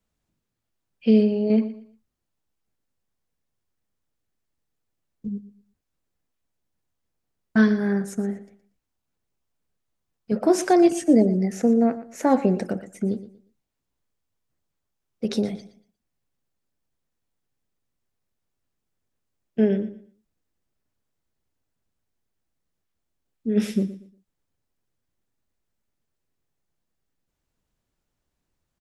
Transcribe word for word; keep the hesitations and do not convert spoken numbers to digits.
へえ。うん。ああ、そうやね。横須賀に住んでるね。そんなサーフィンとか別にできない。うん。うん。